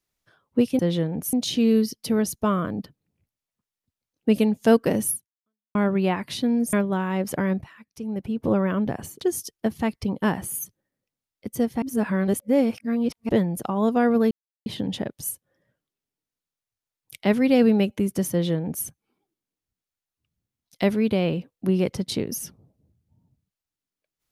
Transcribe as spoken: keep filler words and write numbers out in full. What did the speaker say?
We can decisions and choose to respond. We can focus our reactions, our lives are impacting the people around us, just affecting us. It's affecting the harness. This happens all of our relationships. Every day we make these decisions. Every day we get to choose.